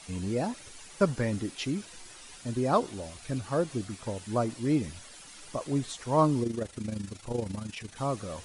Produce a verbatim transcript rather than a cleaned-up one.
ENIAC, the Bandit Chief, and the Outlaw can hardly be called light reading, but we strongly recommend the poem on Chicago